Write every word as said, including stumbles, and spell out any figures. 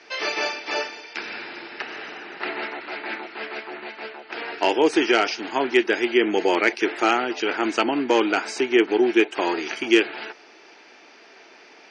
آغاز جشن‌های دهه مبارک فجر همزمان با لحظه ورود تاریخی